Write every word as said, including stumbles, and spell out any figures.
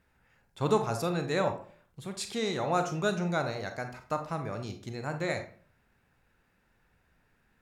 저도 봤었는데요. 솔직히 영화 중간중간에 약간 답답한 면이 있기는 한데